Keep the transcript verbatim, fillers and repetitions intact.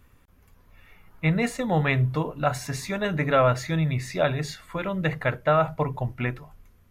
En ese momento las sesiones de grabación iniciales fueron descartadas por completo.